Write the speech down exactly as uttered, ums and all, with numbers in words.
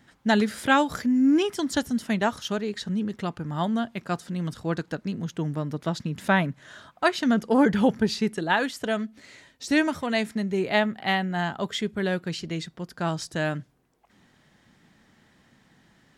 Nou, lieve vrouw, geniet ontzettend van je dag. Sorry, ik zal niet meer klappen in mijn handen. Ik had van iemand gehoord dat ik dat niet moest doen, want dat was niet fijn. Als je met oordoppen zit te luisteren, stuur me gewoon even een D M. En uh, ook superleuk als je deze podcast... Uh,